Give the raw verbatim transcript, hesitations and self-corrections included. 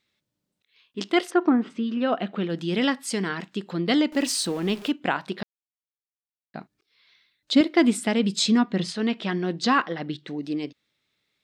Il terzo consiglio è quello di relazionarti con delle persone che praticano. Cerca di stare vicino a persone che hanno già l'abitudine